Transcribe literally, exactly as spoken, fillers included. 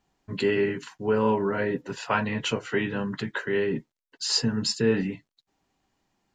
gave Will Wright the financial freedom to create SimCity.